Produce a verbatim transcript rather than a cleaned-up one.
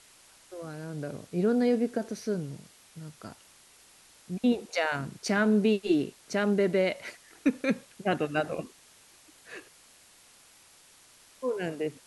あとはなんだろう、いろんな呼び方すんの。なんか、みーちゃん、ちゃんびー、ちゃんべべ、などなど。そうなんです。